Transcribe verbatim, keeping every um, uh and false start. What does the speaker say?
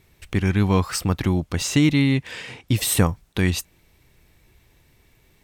В перерывах смотрю по серии, и все. То есть